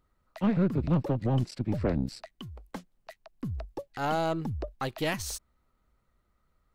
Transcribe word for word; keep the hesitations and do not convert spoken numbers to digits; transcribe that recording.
I heard that Lovebot wants to be friends. Um, I guess.